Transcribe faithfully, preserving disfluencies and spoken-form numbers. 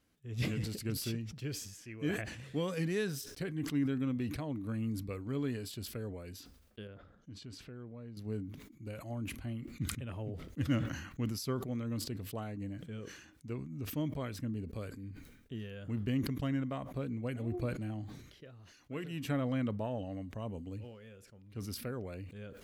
You know, just to go see? Just to see what it, happens. Well, it is. Technically, they're going to be called greens, but really it's just fairways. Yeah. It's just fairways with that orange paint. In a hole. You know, with a circle, and they're going to stick a flag in it. Yep. The the fun part is going to be the putting. Yeah. We've been complaining about putting. Wait till we putt now. God. Wait till you try to land a ball on them, probably. Oh, yeah. Because it's, it's fairway. Yeah.